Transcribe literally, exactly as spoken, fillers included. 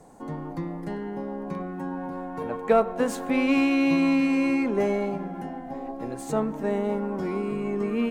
And I've got this feeling, and it's something real.